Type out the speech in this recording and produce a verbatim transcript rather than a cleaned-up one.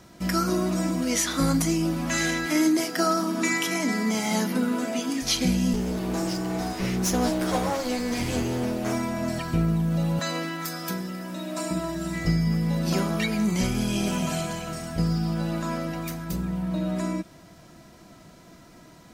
Echo is haunting, and echo can never be changed. So I call your name, your name.